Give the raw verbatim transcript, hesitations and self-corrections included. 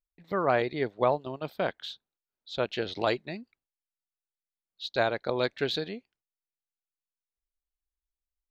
a variety of well-known effects, such as lightning, static electricity,